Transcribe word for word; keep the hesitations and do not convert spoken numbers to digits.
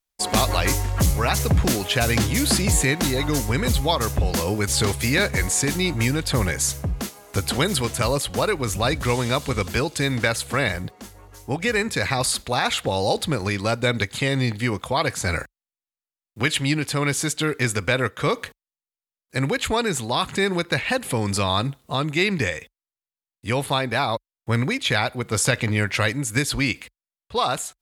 Spotlight. We're at the pool chatting U C San Diego women's water polo with Sofia and Sydney Munatonis. The twins will tell us what it was like growing up with a built-in best friend. We'll get into how Splashball ultimately led them to Canyon View Aquatic Center. Which Munatonis sister is the better cook? And which one is locked in with the headphones on on game day? You'll find out when we chat with the second-year Tritons this week. Plus,